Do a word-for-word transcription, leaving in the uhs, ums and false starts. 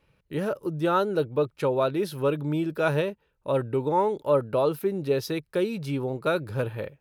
यह उद्यान लगभग चौवालीस वर्ग मील का है और डुगोंग और डॉल्फ़िन जैसे कई जीवों का घर है।